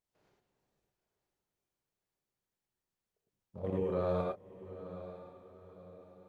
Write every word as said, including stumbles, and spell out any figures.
Allora,